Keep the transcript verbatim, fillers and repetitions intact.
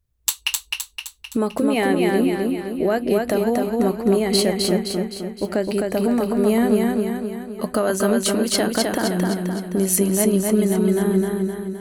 makumi abiri wagetaho makumi ashatu ukagetaho makumi abiri ukabazamu kimwe kya kataano nizinga ikumi na munana.